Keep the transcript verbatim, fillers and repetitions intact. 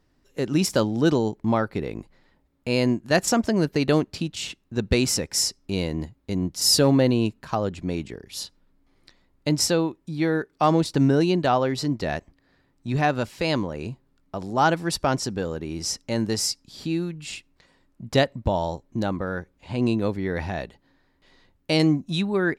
at least a little marketing. And that's something that they don't teach the basics in, in so many college majors. And so you're almost a million dollars in debt. You have a family, a lot of responsibilities, and this huge debt ball number hanging over your head. And you were